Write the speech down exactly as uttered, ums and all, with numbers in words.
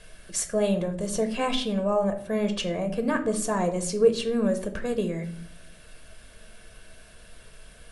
exclaimed over the Circassian walnut furniture, and could not decide as to which room was the prettier.